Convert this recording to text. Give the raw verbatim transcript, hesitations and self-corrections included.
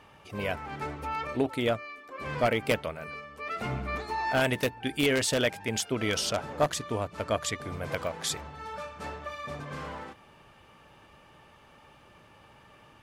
Lukija Kari Ketonen. Äänitetty Ear Selectin studiossa kaksituhattakaksikymmentäkaksi.